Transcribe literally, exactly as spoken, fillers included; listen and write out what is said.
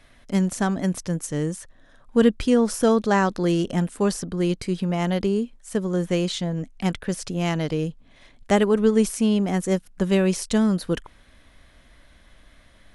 in some instances, would appeal so loudly and forcibly to humanity, civilization, and Christianity that it would really seem as if the very stones would